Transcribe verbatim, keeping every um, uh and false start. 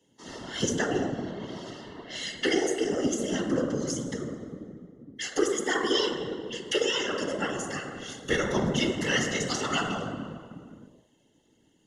Ahí está bien. ¿Crees que lo hice a propósito? Pues está bien. Cree lo que te parezca. ¿Pero con quién crees que estás hablando?